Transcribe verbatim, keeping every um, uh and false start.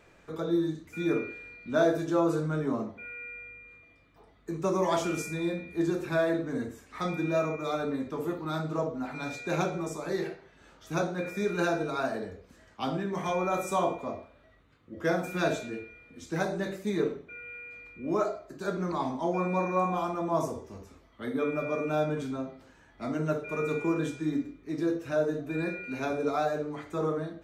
قليل كثير لا يتجاوز المليون. انتظروا عشر سنين، اجت هاي البنت، الحمد لله رب العالمين، توفيق من عند ربنا. احنا اجتهدنا صحيح، اجتهدنا كثير لهذه العائلة، عاملين محاولات سابقة وكانت فاشلة، اجتهدنا كثير وتعبنا معهم. أول مرة معنا ما زبطت، غيرنا برنامجنا، عملنا بروتوكول جديد، اجت هذه البنت لهذه العائلة المحترمة